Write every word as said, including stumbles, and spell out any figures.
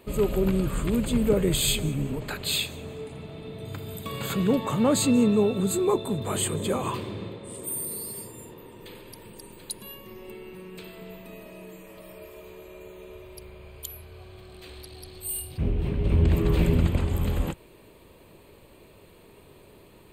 そこに封じられし者たち、その悲しみの渦巻く場所じゃ。